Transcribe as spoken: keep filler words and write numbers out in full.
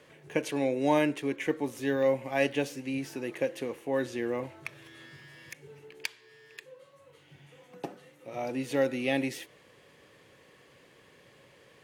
Cuts from a one to a triple zero. I adjusted these so they cut to a four zero. Uh, these are the Andes